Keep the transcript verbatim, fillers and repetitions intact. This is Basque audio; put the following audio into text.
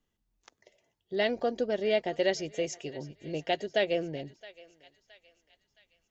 Lan kontu berriak atera zitzaizkigun, nekatuta geunden.